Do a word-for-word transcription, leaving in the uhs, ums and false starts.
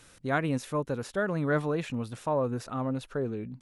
The audience felt that a startling revelation was to follow this ominous prelude.